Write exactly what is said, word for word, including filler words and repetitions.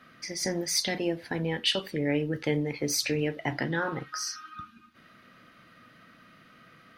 is in the study of financial theory within the history of economics.